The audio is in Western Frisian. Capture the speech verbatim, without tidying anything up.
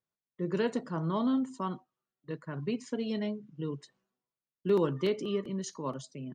De grutte kanonnen fan de karbidferiening bliuwe dit jier yn de skuorre stean.